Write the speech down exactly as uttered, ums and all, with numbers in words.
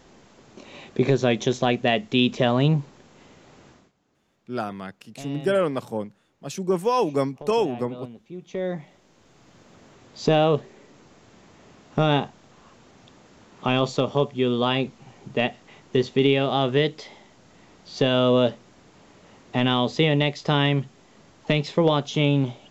Because I just like that detailing. למה? כי כשהוא מתגלה לא נכון, משהו גבוה הוא גם טוב, הוא גם... So, uh, I also hope you like that this video of it. So, uh, and I'll see you next time. Thanks for watching.